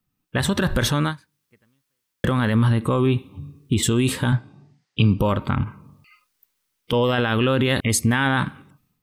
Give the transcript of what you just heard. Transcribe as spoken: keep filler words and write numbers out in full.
Las otras personas que también fallecieron además de Kobe y su hija importan. Toda la gloria es nada